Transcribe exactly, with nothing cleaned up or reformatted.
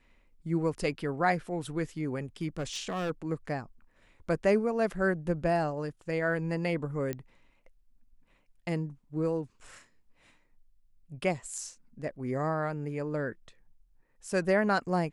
You will take your rifles with you and keep a sharp lookout. But they will have heard the bell if they are in the neighborhood and will guess that we are on the alert. So they're not like